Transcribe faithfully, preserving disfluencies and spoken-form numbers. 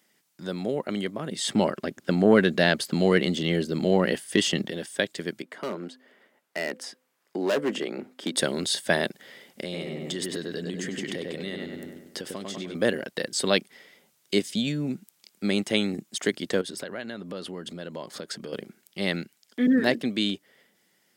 the more, I mean, your body's smart. Like, the more it adapts, the more it engineers, the more efficient and effective it becomes at leveraging ketones, fat, and just the, the nutrients you're taking in to function even better at that. So, like, if you maintain strict ketosis, like right now the buzzword's metabolic flexibility, and mm-hmm. that can be